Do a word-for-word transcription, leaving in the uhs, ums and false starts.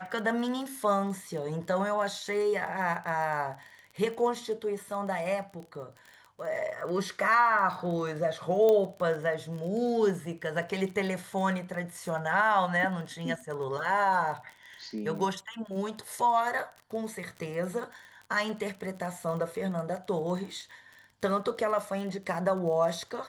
época da minha infância, então eu achei a, a reconstituição da época, é, os carros, as roupas, as músicas, aquele telefone tradicional, né? Não tinha celular. Eu Sim. gostei muito, fora, com certeza, a interpretação da Fernanda Torres, tanto que ela foi indicada ao Oscar